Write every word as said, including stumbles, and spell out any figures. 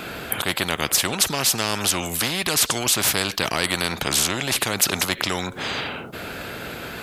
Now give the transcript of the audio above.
Regenerationsmaßnahmen sowie das große Feld der eigenen Persönlichkeitsentwicklung